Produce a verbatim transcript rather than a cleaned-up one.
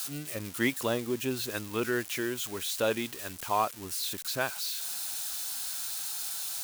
Latin and Greek languages and literatures were studied and taught with success.